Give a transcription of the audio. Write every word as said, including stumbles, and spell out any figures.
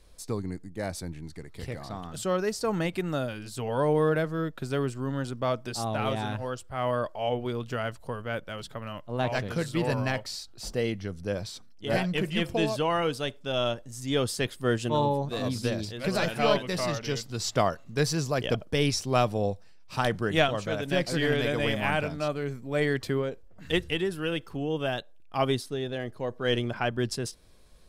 still gonna the gas engine's gonna kick Kicks on. on. So are they still making the Zorro or whatever? Because there was rumors about this oh, thousand yeah. horsepower all-wheel drive Corvette that was coming out. Electric. That could Zorro. be the next stage of this. Yeah, ben, if, if the up? Zorro is like the Z oh six version Full of this, because I feel like this car, is dude. just the start. This is like yeah. the base level hybrid yeah, Corvette. Yeah, I'm sure the next year then they add another layer to it. It it is really cool that obviously they're incorporating the hybrid system